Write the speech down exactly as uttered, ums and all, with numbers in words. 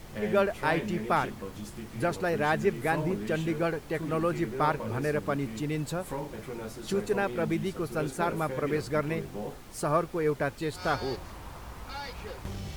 Chandigarh IT park, जसलाई Rajiv Gandhi Chandigarh technology park भनेर पनि चिनिन्छ, सूचना प्रविधिको संसारमा प्रवेश गर्ने सहरको एउटा चेष्टा हो।